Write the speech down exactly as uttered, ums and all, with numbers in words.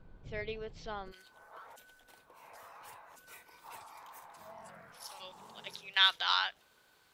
thirty with some. So, like, you nab that.